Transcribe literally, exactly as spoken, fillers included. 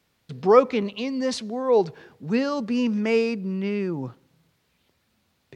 broken in this world will be made new